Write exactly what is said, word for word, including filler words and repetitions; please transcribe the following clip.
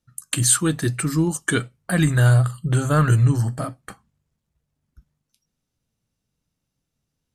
qui souhaitait toujours que Alinard devînt le nouveau pape.